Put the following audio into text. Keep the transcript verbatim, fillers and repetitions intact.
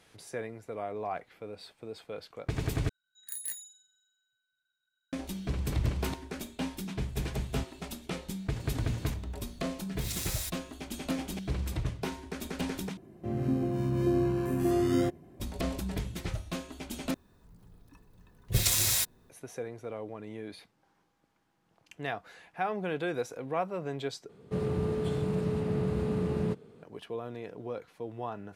settings that I like for this for this first clip. It's the settings that I want to use. Now, how I'm going to do this, rather than just, which will only work for one